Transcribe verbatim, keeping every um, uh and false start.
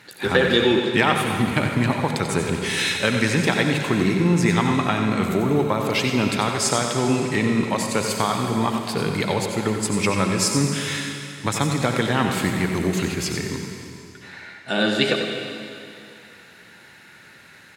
Gefällt mir gut. Ja, mir auch tatsächlich. Ähm, wir sind ja eigentlich Kollegen. Sie haben ein Volo bei verschiedenen Tageszeitungen in Ostwestfalen gemacht, äh, die Ausbildung zum Journalisten. Was haben Sie da gelernt für Ihr berufliches Leben? Äh, sicher.